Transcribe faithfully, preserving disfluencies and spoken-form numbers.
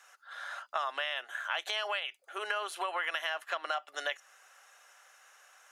Oh man, I can't wait. Who knows what we're going to have coming up in the next